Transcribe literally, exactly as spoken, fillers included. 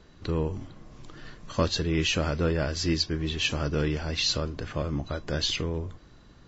دو خاطره شهدای عزیز به ویژه شهدای هشت سال دفاع مقدس رو